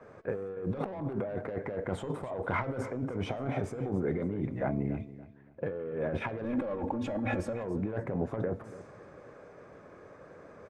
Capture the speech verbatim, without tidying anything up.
آه، ده طبعا بيبقى ك- ك- كصدفه او كحدث انت مش عامل حسابه، بيبقى جميل يعني. آه، الحاجه اللي انت ما بتكونش عامل حسابها وتجيلك كمفاجاه.